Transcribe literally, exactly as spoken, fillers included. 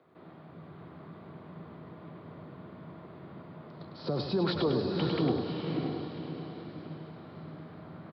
Совсем что ли? Ту-ту.